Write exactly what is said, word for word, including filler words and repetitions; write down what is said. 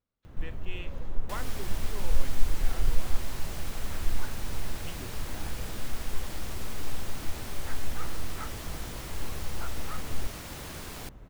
Perché quando io ho iniziato a videogiocare,